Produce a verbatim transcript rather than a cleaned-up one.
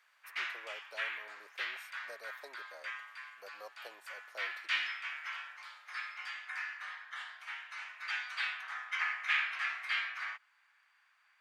It's me to write down only things that I think about, but not things I plan to do.